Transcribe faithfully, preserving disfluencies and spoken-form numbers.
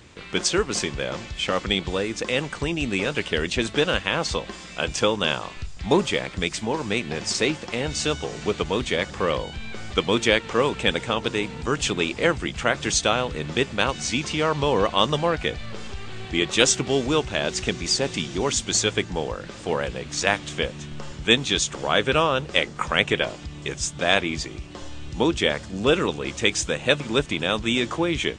But servicing them, sharpening blades, and cleaning the undercarriage has been a hassle until now. Mojack makes motor maintenance safe and simple with the Mojack Pro. The Mojack Pro can accommodate virtually every tractor style and mid-mount Z T R mower on the market. The adjustable wheel pads can be set to your specific mower for an exact fit. Then just drive it on and crank it up. It's that easy. Mojack literally takes the heavy lifting out of the equation.